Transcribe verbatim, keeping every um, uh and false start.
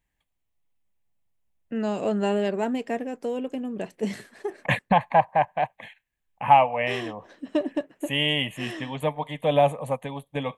No, onda, de verdad me carga todo lo que nombraste. Ah, bueno. Sí, sí, te gusta un poquito las, o sea, te gusta de lo